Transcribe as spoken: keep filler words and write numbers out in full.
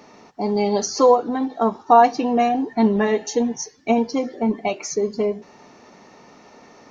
and an assortment of fighting men and merchants entered and exited.